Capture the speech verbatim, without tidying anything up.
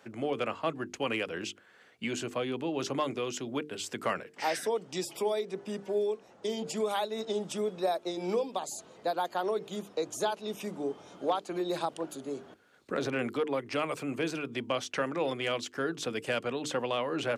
more than one hundred twenty others. Yusuf Ayuba was among those who witnessed the carnage. I saw destroyed people, injured, highly injured, that in numbers that I cannot give exactly figure what really happened today. President Goodluck Jonathan visited the bus terminal on the outskirts of the capital several hours after